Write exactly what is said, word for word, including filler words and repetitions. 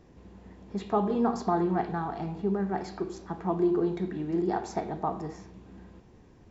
he's probably not smiling right now and human rights groups are probably going to be really upset about this